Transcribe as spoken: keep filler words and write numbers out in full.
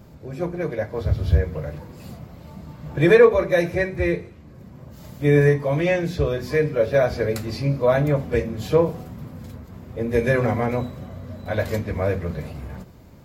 Pues yo creo que las cosas suceden por algo. Primero porque hay gente que desde el comienzo del centro, allá hace veinticinco años, pensó en tender una mano a la gente más desprotegida.